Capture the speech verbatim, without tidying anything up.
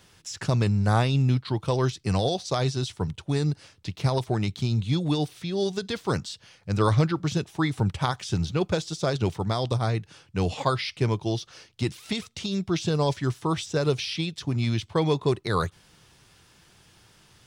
come in nine neutral colors in all sizes from twin to California King. You will feel the difference. And they're one hundred percent free from toxins, no pesticides, no formaldehyde, no harsh chemicals. Get fifteen percent off your first set of sheets when you use promo code ERIC.